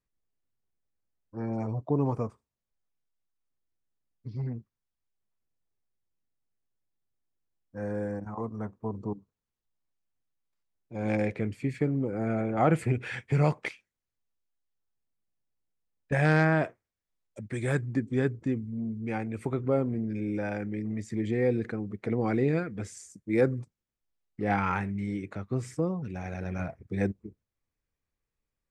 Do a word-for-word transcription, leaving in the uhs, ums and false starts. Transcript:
آه، هكون مطاطا. آه، هقول لك برضو. آه، كان في فيلم، آه، عارف هر- هرقل ده؟ بجد بجد، يعني فكك بقى من ال- من الميثولوجيا اللي كانوا بيتكلموا عليها، بس بجد يعني كقصة، لا لا لا لا بجد.